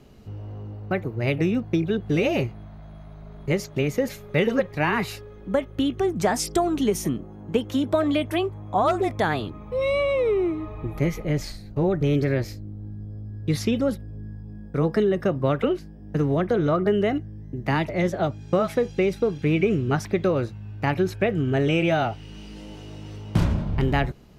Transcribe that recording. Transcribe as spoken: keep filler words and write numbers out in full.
But where do you people play? This place is filled with trash. But people just don't listen. They keep on littering all the time. Mm. This is so dangerous. You see those broken liquor bottles with water locked in them? That is a perfect place for breeding mosquitoes that will spread malaria. And that